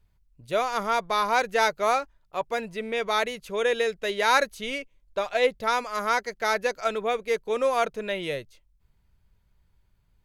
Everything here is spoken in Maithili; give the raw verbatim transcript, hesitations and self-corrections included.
जँ अहाँ बाहर जा कऽ अपन जिम्मेवारी छोड़य लेल तैयार छी तँ एहिठाम अहाँक काजक अनुभवके कोनो अर्थ नहि अछि।